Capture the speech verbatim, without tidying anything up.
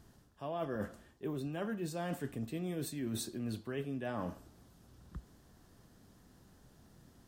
However, it was never designed for continuous use and is breaking down.